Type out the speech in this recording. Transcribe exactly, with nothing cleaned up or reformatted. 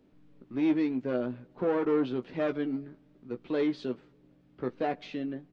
leaving the corridors of heaven, the place of perfection,